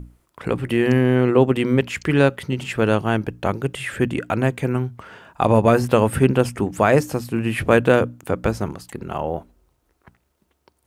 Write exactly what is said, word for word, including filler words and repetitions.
Lobe die, lobe die Mitspieler, knie dich weiter rein, bedanke dich für die Anerkennung, aber weise darauf hin, dass du weißt, dass du dich weiter verbessern musst. Genau.